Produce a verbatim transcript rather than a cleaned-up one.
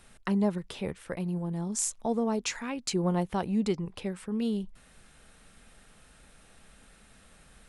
I never cared for anyone else, although I tried to when I thought you didn't care for me.